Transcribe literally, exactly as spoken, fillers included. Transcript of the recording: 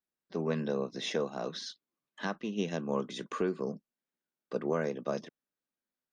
the window of the show house, happy he had Morgan's approval, but worried about the